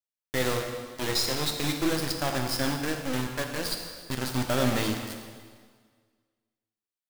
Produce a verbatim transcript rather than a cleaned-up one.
però les seves pel·lícules estaven sempre ben fetes i resultaven belles.